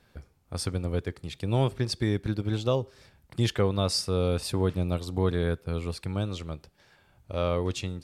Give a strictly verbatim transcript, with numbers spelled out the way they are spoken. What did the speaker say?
особенно в этой книжке. Но он, в принципе, предупреждал. Книжка у нас сегодня на разборе — это «Жесткий менеджмент». Очень